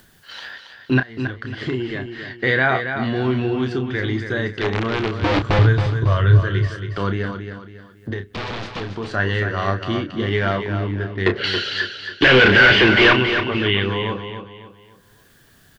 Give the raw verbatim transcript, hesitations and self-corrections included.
Nice, lo que diga. Era muy, muy surrealista de que uno de los mejores jugadores de la historia de todos los tiempos haya llegado aquí y ha llegado como un D T. La verdad, sentíamos cuando llegó